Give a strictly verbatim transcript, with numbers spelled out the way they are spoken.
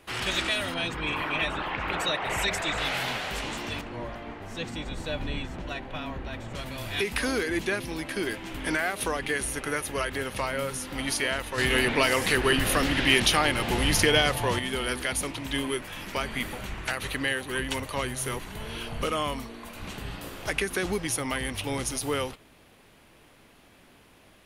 Because it kind of reminds me, I mean, it has a, looks like a sixties influence, or sixties or seventies, Black Power, Black Struggle. Afro. It could, it definitely could. And the Afro, I guess, because that's what identify us. When you see Afro, you know, you're black. I don't care where you're from, you could be in China, but when you see an Afro, you know, that's got something to do with black people, African Americans, whatever you want to call yourself. But um, I guess that would be some of my influence as well.